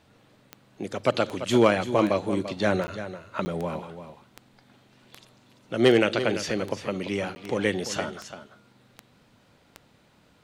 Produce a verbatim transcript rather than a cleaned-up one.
nikapata kujua ya kwamba huyu kijana ameuawa. Na mimi nataka niseme kwa familia, poleni sana.